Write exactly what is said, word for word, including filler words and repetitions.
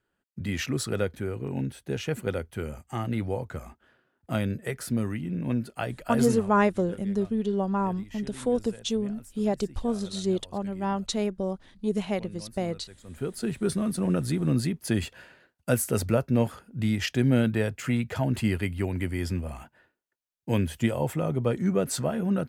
Die Schlussredakteure und der Chefredakteur Arnie Walker, ein Ex-Marine und Ike Eisenhower. On his arrival in the Rue de l'Homme on the fourth of June, he had deposited it on a round table near the head of his bed. neunzehnhundertsechsundvierzig bis neunzehnhundertsiebenundsiebzig, als das Blatt noch die Stimme der Tree-County-Region gewesen war. Und die Auflage bei über zweihunderttausend